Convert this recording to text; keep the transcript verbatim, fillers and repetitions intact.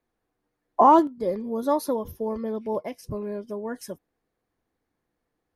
Ogden was also a formidable exponent of the works of